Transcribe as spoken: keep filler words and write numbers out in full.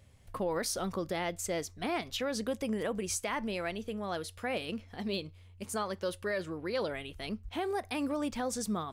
Of course, Uncle Dad says, man, sure is a good thing that nobody stabbed me or anything while I was praying. I mean, it's not like those prayers were real or anything. Hamlet angrily tells his mom,